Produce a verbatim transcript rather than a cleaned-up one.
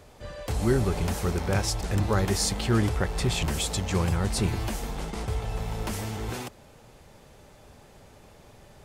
We're looking for the best and brightest security practitioners to join our team.